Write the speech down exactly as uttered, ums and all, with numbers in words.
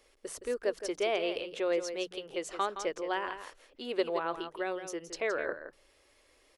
The spook of today enjoys making his haunted laugh, even while he groans in terror.